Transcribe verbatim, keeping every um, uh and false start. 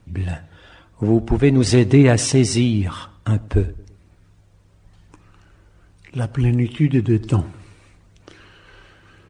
Vous pouvez nous aider à saisir un peu la plénitude de temps.